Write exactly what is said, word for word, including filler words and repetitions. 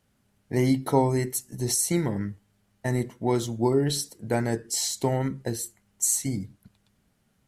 They called it the Simum, and it was worse than a storm at sea.